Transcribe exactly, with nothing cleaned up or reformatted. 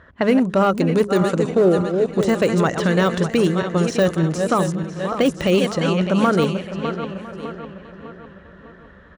Having bargained with them for the haul, whatever it might turn out to be, for a certain sum, they paid down the money.